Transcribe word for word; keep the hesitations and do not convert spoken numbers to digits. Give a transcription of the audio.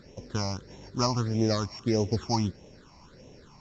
uh, relatively large scale before you